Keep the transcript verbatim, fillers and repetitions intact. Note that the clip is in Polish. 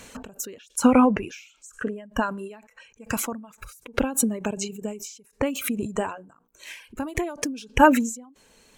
pracujesz, co robisz z klientami, jak, jaka forma współpracy najbardziej wydaje Ci się w tej chwili idealna. I pamiętaj o tym, że ta wizja